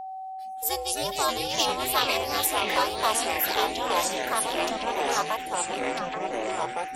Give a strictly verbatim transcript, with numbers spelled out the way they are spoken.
زندگی واقعی شما زمانی است که کاری مصرفی انجام دهید، همه اعتماد و محبت کافی